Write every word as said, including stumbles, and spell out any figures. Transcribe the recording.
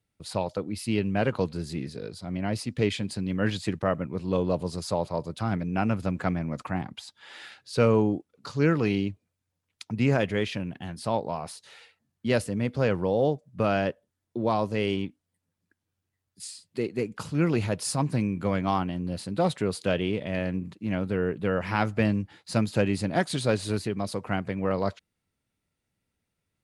of salt that we see in medical diseases. I mean, I see patients in the emergency department with low levels of salt all the time, and none of them come in with cramps. So clearly, dehydration and salt loss, yes, they may play a role, but while they They, they clearly had something going on in this industrial study. And, you know, there, there have been some studies in exercise-associated muscle cramping where electric